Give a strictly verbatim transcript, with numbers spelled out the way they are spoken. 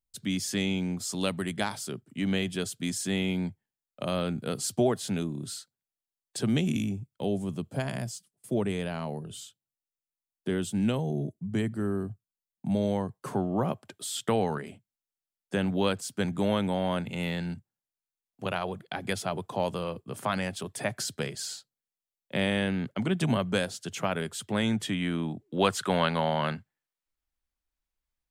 be seeing celebrity gossip. You may just be seeing uh, uh, sports news. To me, over the past forty-eight hours, there's no bigger, more corrupt story than what's been going on in what I would, I guess I would call the, the financial tech space. And I'm going to do my best to try to explain to you what's going on.